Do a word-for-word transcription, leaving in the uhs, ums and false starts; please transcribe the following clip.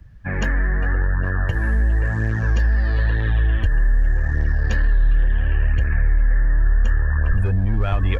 The new Audi